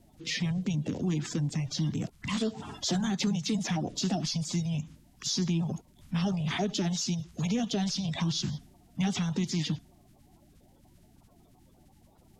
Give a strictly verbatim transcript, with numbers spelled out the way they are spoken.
权柄的位分在治疗。他说：“神啊，求你鉴察我，知道我心思念失恋我，然后你还要专心，我一定要专心依靠神。你要常常对自己说，